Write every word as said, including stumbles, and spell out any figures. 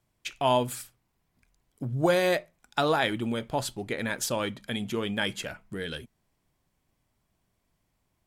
of where allowed and where possible getting outside and enjoying nature, really.